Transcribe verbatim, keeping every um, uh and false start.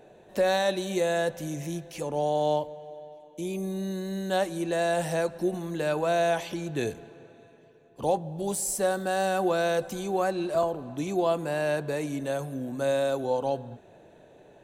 فالتاليات ذكرا إن إلهكم لواحد رب السماوات والأرض وما بينهما ورب